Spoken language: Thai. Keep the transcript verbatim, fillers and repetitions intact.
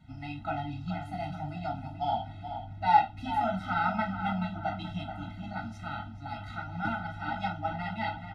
ในกรณีที่นักแสดงเขาไม่ยอมยกออกแต่พี่เฟิร์นคะมันมันมีอุบัติเหตุเกิดขึ้นหลังฉากหลายครั้งมากนะคะอย่างวันนั้นเนี่ย